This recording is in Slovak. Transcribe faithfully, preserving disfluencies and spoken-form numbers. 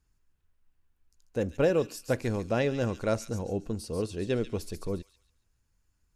ten prerod z takého naivného, krásneho open source, že ideme proste kodiť